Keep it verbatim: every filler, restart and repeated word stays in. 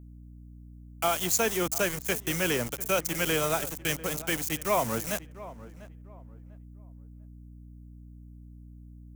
Uh, you say that you're saving fifty million, but thirty million of that is just being put into B B C drama, isn't it?